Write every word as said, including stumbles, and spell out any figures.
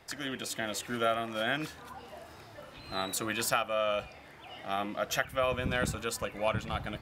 Basically, we just kind of screw that on the end. Um, so we just have a, um, a check valve in there, so just like water's not going to